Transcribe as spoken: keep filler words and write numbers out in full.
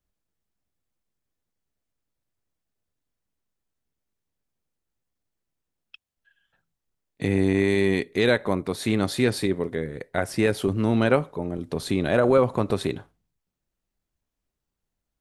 Eh, era con tocino, sí o sí, porque hacía sus números con el tocino. Era huevos con tocino.